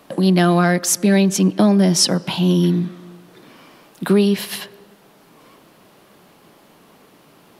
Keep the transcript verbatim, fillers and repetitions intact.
we know are experiencing illness or pain, grief.